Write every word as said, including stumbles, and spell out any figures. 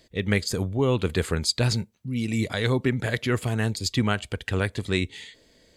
it makes a world of difference. Doesn't really, I hope, impact your finances too much, but collectively,